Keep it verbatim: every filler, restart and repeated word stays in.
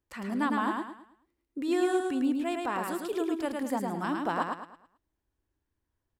थाङो नामा? बियो बेनिफ्राय बाजौ किल'मिटार गोजान नङा होमबा?